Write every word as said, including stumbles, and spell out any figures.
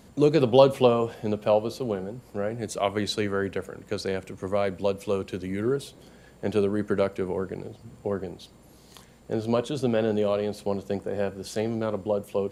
Look at the blood flow in the pelvis of women, right? It's obviously very different because they have to provide blood flow to the uterus and to the reproductive organ organs. And as much as the men in the audience want to think they have the same amount of blood flow